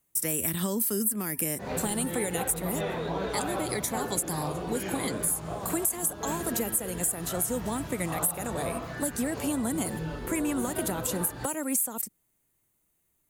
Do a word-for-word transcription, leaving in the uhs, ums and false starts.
Stay at Whole Foods Market. Planning for your next trip? Elevate your travel style with Quince. Quince has all the jet-setting essentials you'll want for your next getaway, like European linen, premium luggage options, buttery soft